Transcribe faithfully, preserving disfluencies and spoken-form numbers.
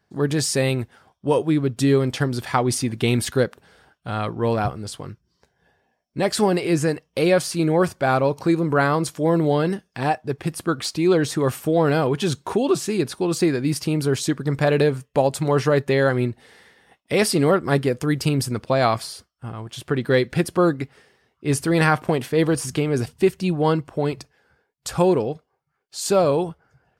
We're just saying what we would do in terms of how we see the game script uh, roll out in this one. Next one is an A F C North battle. Cleveland Browns four and one at the Pittsburgh Steelers, who are four and oh, which is cool to see. It's cool to see that these teams are super competitive. Baltimore's right there. I mean, A F C North might get three teams in the playoffs, uh, which is pretty great. Pittsburgh is three and a half point favorites. This game is a fifty-one point total. So